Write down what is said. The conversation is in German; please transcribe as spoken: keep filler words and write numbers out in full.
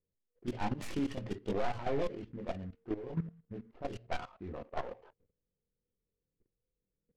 Die anschließende Torhalle ist mit einem Turm mit Felddach überbaut.